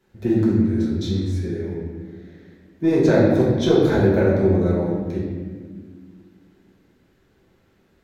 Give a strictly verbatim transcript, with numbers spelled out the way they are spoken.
っていくんですよ、人生を。で、じゃあこっちを変えたらどうだろうって